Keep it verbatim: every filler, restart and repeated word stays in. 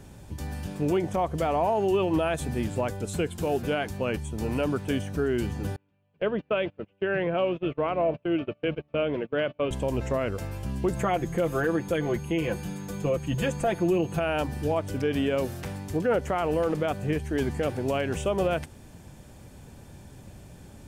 We can talk about all the little niceties like the six bolt jack plates and the number two screws and everything from steering hoses right on through to the pivot tongue and the grab post on the trailer. We've tried to cover everything we can. So if you just take a little time, watch the video. We're going to try to learn about the history of the company later. Some of that